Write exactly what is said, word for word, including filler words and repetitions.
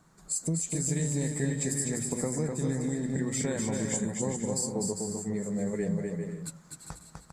С точки зрения количественных показателей мы не превышаем обычную норму расходов в мирное время.